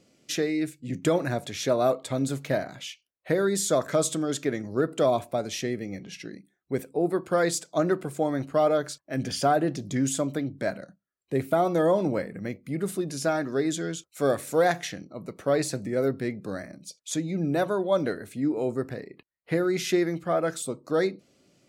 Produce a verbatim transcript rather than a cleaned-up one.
Shave, you don't have to shell out tons of cash. Harry's saw customers getting ripped off by the shaving industry with overpriced, underperforming products and decided to do something better. They found their own way to make beautifully designed razors for a fraction of the price of the other big brands, so you never wonder if you overpaid. Harry's shaving products look great,